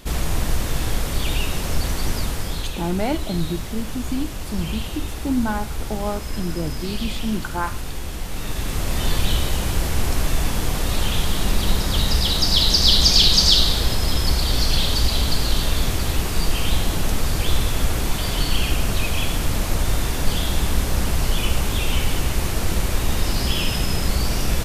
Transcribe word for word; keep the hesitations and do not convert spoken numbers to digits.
Steimel entwickelte sich zum wichtigsten Marktort in der schwedischen Graf.